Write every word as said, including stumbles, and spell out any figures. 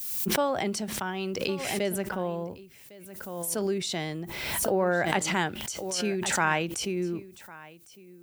and to find a physical, a physical solution, solution or attempt or to attempt try to, to try to